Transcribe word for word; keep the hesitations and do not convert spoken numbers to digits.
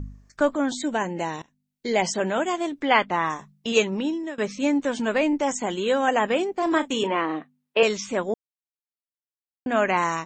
con su banda, La Sonora del Plata, y en mil novecientos noventa salió a la venta Matina, el segundo Sonora.